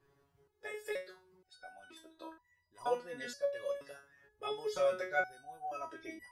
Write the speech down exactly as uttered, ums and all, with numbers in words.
Perfecto. Estamos listos todos. La orden es categórica. Vamos a atacar de nuevo a la pequeña.